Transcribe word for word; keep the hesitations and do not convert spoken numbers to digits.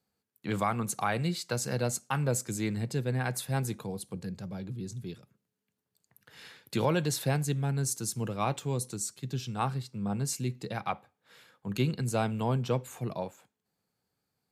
Wir waren uns einig, dass er das anders gesehen hätte, wenn er als Fernsehkorrespondent dabei gewesen wäre. Die Rolle des Fernsehmannes, des Moderators, des kritischen Nachrichtenmannes legte er ab und ging in seinem neuen Job voll auf.